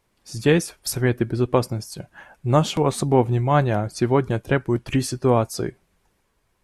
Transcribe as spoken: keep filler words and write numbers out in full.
Здесь, в Совете Безопасности, нашего особого внимания сегодня требуют три ситуации.